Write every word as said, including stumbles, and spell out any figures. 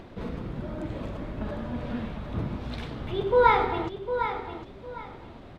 People have been, people have been.